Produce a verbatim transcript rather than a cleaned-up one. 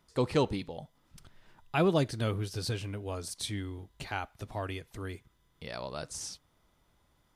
Go kill people. I would like to know whose decision it was to cap the party at three. Yeah, well, that's